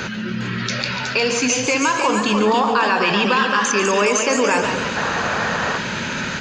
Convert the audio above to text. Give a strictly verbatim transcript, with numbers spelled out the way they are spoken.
El sistema continuó a la deriva hacia el oeste durante